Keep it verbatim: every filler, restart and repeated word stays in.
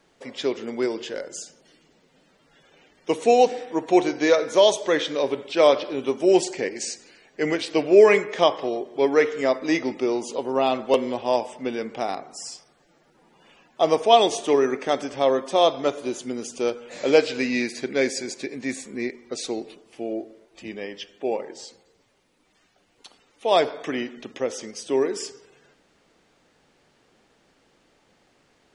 children in wheelchairs. The fourth reported the exasperation of a judge in a divorce case in which the warring couple were raking up legal bills of around one and a half million pounds. And the final story recounted how a retired Methodist minister allegedly used hypnosis to indecently assault four teenage boys. Five pretty depressing stories.